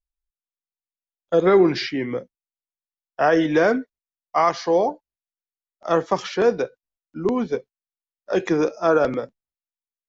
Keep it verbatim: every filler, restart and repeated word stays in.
Arraw n Cim: Ɛiylam, Acur, Arfaxcad, Lud akked Aram.